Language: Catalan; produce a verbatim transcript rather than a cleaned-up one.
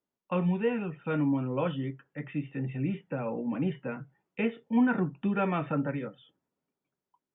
El model fenomenològic existencialista o humanista és una ruptura amb els anteriors.